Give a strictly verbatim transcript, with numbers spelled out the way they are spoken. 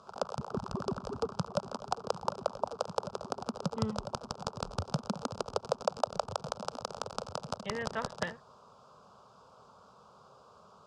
إمم. إيه ده تحفة.